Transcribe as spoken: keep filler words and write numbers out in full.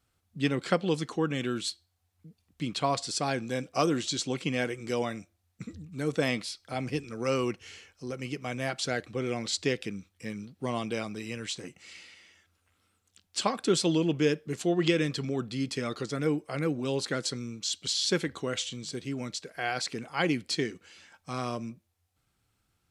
you know, a couple of the coordinators being tossed aside and then others just looking at it and going, no thanks, I'm hitting the road. Let me get my knapsack and put it on a stick and, and run on down the interstate. Talk to us a little bit before we get into more detail, because I know I know Will's got some specific questions that he wants to ask, and I do too. Um,